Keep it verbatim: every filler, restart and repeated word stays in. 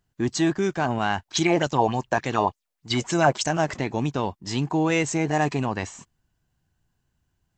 宇宙空間は綺麗だと思ったけど、実は汚くてゴミと人工衛星だらけのです。